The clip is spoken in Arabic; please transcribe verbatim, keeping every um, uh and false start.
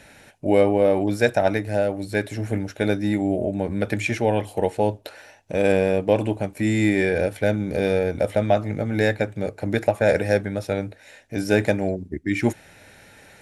و- و- وازاي تعالجها وازاي تشوف المشكلة دي و- وما ما تمشيش ورا الخرافات. آه، برضو كان في افلام، آه، الافلام مع عادل امام اللي هي كانت كان بيطلع فيها ارهابي مثلا، ازاي كانوا بيشوفوا